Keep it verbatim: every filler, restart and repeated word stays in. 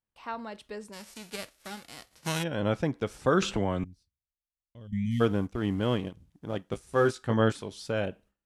how much business you get from it. Oh yeah, and I think the first ones are more than three million. Like the first commercial set